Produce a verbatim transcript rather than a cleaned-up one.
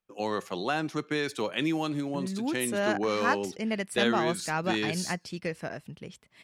or a philanthropist or anyone who wants to change the Lutze world. Hat in der Dezember-Ausgabe einen Artikel veröffentlicht.